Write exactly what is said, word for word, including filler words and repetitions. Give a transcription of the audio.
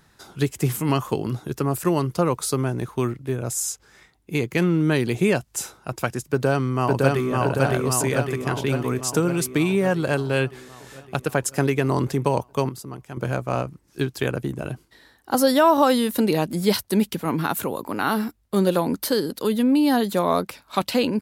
riktig information, utan man fråntar också människor deras egen möjlighet att faktiskt bedöma och bedöma och, värdera, och se att det kanske ingår i ett större spel eller att det faktiskt kan ligga någonting bakom som man kan behöva utreda vidare. Alltså jag har ju funderat jättemycket på de här frågorna under lång tid och ju mer jag har tänkt